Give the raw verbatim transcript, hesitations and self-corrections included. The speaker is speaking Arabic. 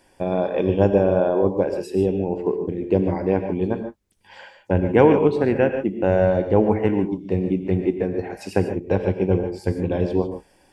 الغداء وجبة أساسية م- بنتجمع عليها كلنا. فالجو الأسري ده بيبقى جو حلو جدا جدا جدا، بيحسسك بالدفى كده، بيحسسك بالعزوة.